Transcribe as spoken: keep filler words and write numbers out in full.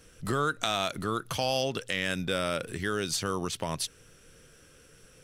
Gert, uh, Gert called, and uh, here is her response.